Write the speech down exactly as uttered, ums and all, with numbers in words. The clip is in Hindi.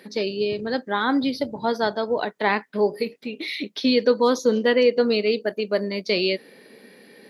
चाहिए, मतलब राम जी से बहुत ज़्यादा वो अट्रैक्ट हो गई थी कि ये तो बहुत सुंदर है, ये तो मेरे ही पति बनने चाहिए।